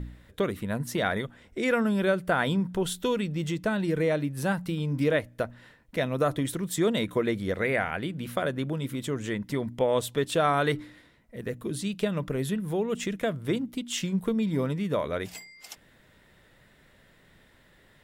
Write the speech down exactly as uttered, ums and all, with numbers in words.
settore finanziario erano in realtà impostori digitali realizzati in diretta, che hanno dato istruzione ai colleghi reali di fare dei bonifici urgenti un po' speciali, ed è così che hanno preso il volo circa venticinque milioni di dollari.